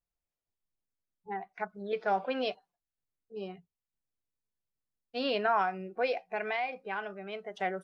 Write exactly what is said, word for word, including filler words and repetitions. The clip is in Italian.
Eh, capito. Quindi sì. Sì, no, mhmm, poi per me il piano ovviamente cioè lo